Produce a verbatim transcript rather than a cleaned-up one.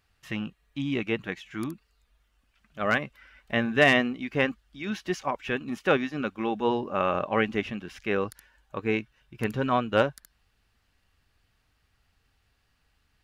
pressing E again to extrude. All right, and then you can use this option instead of using the global uh, orientation to scale. Okay, you can turn on the